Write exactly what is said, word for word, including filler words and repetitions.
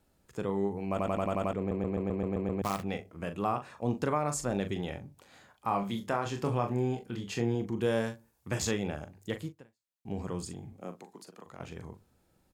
kterou pár dny vedla. On trvá na své nevině a vítá, že to hlavní líčení bude veřejné. Jaký trest mu hrozí, pokud se prokáže jeho